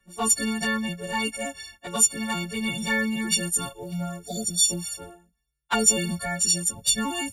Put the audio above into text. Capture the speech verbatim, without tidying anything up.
Wat kun je daarmee bereiken? En wat kunnen wij binnen een jaar neerzetten om uh, de rottingsstof uh, uit in elkaar te zetten op snelheid?